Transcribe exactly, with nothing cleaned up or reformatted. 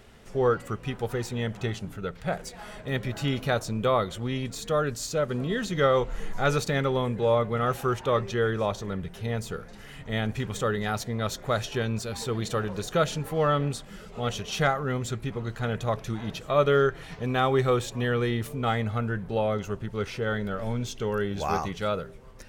support for people facing amputation for their pets, Amputee Cats and Dogs. We started seven years ago as a standalone blog when our first dog, Jerry, lost a limb to cancer. And people started asking us questions, so we started discussion forums, launched a chat room so people could kind of talk to each other, and now we host nearly nine hundred blogs where people are sharing their own stories wow. with each other.